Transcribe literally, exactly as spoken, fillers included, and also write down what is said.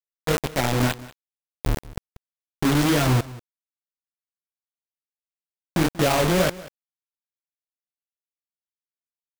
การนะมีอย่างยาวด้วย